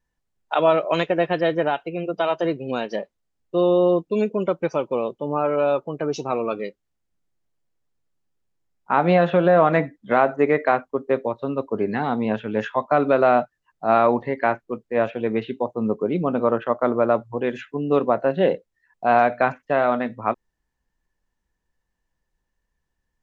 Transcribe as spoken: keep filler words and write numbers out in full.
আবার অনেকে দেখা যায় যে রাতে কিন্তু তাড়াতাড়ি ঘুমায় যায়। তো তুমি কোনটা প্রেফার করো? তোমার আহ, কোনটা বেশি ভালো লাগে? আমি আসলে অনেক রাত জেগে কাজ করতে পছন্দ করি না। আমি আসলে সকালবেলা আহ উঠে কাজ করতে আসলে বেশি পছন্দ করি। মনে করো সকালবেলা ভোরের সুন্দর বাতাসে আহ কাজটা অনেক ভালো